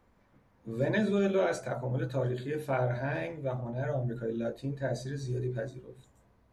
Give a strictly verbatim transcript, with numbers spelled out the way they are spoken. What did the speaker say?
ونزوئلا از تکامل تاریخی فرهنگ و هنر امریکای لاتین تاثیر زیادی پذیرفت.